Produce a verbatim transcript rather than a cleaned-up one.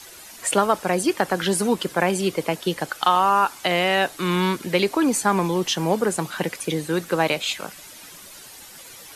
Слова паразита, а также звуки паразиты, такие как а, э, м, далеко не самым лучшим образом характеризуют говорящего.